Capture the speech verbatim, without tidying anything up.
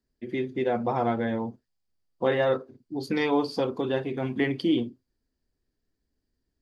फिर फिर आप बाहर आ गए हो। और यार उसने उस सर को जाके कंप्लेंट की।